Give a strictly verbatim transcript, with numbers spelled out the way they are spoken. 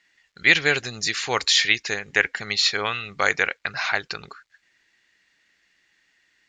Wir werden die Fortschritte der Kommission bei der Einhaltung